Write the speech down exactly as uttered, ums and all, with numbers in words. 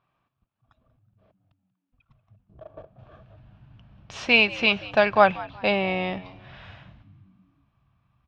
Sí, sí, tal cual. Eh,